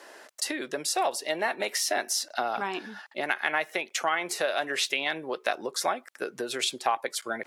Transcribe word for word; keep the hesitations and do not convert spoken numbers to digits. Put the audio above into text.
too themselves, and that makes sense. Uh, right. And and I think trying to understand what that looks like, th- those are some topics we're going to